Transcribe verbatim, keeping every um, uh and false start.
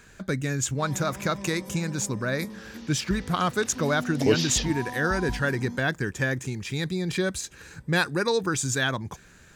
Against One Tough Cupcake, Candice LeRae. The Street Profits go after the Undisputed Era to try to get back their tag team championships. Matt Riddle versus Adam Cole.